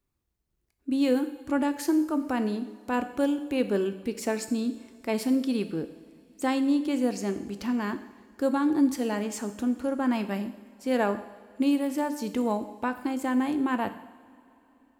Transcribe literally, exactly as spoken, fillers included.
बियो production company purple पेबोल पिक्चार्सनि गायसनगिरिबो, जायनि गेजेरजों बिथाङा गोबां ओनसोलारि सावथुनफोर बानायबाय, जेराव नैरोजा जिद'आव बाख्नायजानाय माराठी।